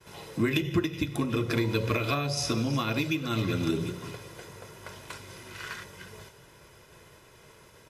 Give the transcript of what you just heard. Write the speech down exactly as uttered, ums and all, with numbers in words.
வெளிப்படுத்திக் கொண்டிருக்கிற இந்த பிரகாசமும் அறிவினால் வந்தது.